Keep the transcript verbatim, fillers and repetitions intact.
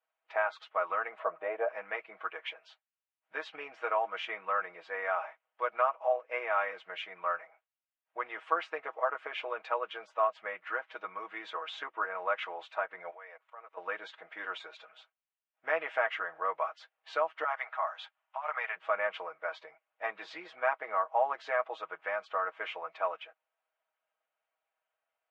tasks by learning from data and making predictions. This means that all machine learning is A I, but not all A I is machine learning. When you first think of artificial intelligence, thoughts may drift to the movies or super intellectuals typing away in front of the latest computer systems. Manufacturing robots, self-driving cars, automated financial investing, and disease mapping are all examples of advanced artificial intelligence.